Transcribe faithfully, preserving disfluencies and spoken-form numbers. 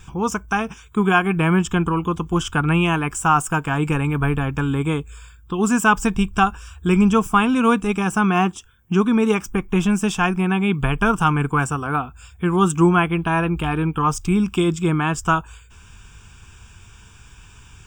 हो सकता है, क्योंकि आगे डैमेज कंट्रोल को तो पुश करना ही है, अलेक्सा आस्का क्या ही करेंगे भाई टाइटल लेके, तो उस हिसाब से ठीक था। लेकिन जो फाइनली रोहित एक ऐसा मैच जो कि मेरी एक्सपेक्टेशन से शायद कहीं ना कहीं बेटर था, मेरे को ऐसा लगा, it was Drew McIntyre and carrion cross steel cage के मैच था।